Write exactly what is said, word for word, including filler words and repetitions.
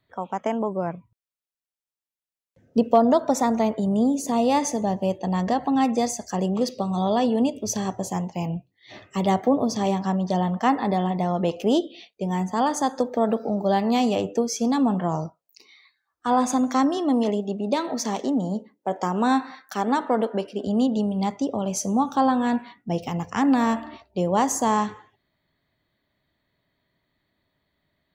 Kabupaten Bogor. Di pondok pesantren ini, saya sebagai tenaga pengajar sekaligus pengelola unit usaha pesantren. Adapun usaha yang kami jalankan adalah Dawa Bakery dengan salah satu produk unggulannya yaitu cinnamon roll. Alasan kami memilih di bidang usaha ini, pertama karena produk bakery ini diminati oleh semua kalangan, baik anak-anak, dewasa,